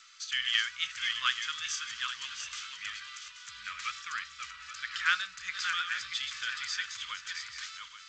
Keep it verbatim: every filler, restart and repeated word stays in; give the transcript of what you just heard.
Studio, if you'd like to listen, it will log. Number three, the Canon PIXMA M G thirty-six twenty.